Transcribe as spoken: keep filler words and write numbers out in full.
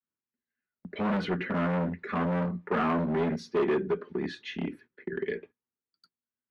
Upon his return, Brown reinstated the police chief.